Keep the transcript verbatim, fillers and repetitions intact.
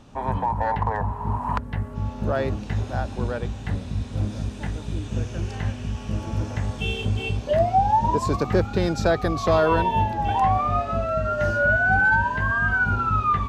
Position and clear. Right, Matt, we're ready. This is the fifteen second siren.